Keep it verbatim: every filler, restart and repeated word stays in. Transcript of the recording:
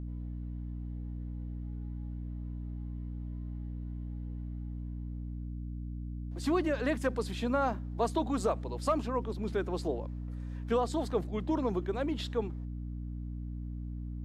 Сегодня лекция посвящена Востоку и Западу, в самом широком смысле этого слова. В философском, в культурном, в экономическом.